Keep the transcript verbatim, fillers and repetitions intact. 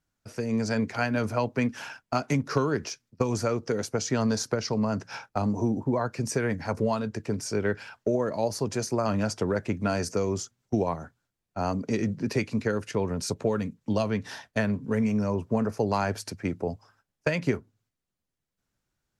things and kind of helping uh, encourage those out there, especially on this special month, um, who, who are considering, have wanted to consider, or also just allowing us to recognize those who are um, it, taking care of children, supporting, loving, and bringing those wonderful lives to people. Thank you.